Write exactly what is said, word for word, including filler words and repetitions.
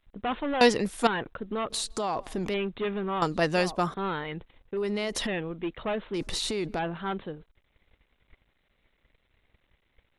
The buffaloes in front could not stop from being driven on by those behind, who in their turn would be closely pursued by the hunters.